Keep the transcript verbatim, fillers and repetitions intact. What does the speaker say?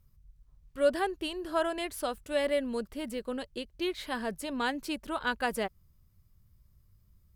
প্রধান তিন ধরনের সফটওয়্যারের মধ্যে যে কোনো একটির সাহায্যে মানচিত্র আঁকা যায়।